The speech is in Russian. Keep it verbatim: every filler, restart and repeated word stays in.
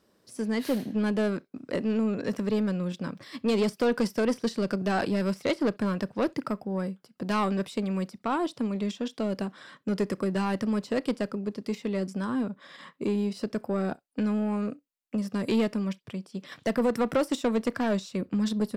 Знаете, надо, ну, это время нужно. Нет, я столько историй слышала, когда я его встретила, и поняла, так вот ты какой. Типа, да, он вообще не мой типаж там или еще что-то. Но ты такой, да, это мой человек, я тебя как будто тысячу лет знаю. И все такое. Ну, не знаю, и это может пройти. Так и вот вопрос еще вытекающий. Может быть,